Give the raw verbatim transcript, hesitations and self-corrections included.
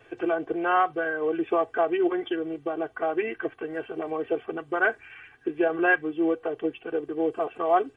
ትናንትና በወሊሶ አካባቢ ወንጪ በሚባል አካባቢ ከፍተኛ ሰላማዊ ሰልፍ ነበረ። እዚያም ላይ ብዙ ወጣቶች ተደብድበው ታስረዋል።